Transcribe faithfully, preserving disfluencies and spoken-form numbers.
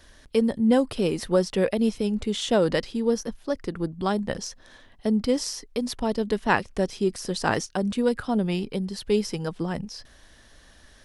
In no case was there anything to show that he was afflicted with blindness, and this in spite of the fact that he exercised undue economy in the spacing of lines.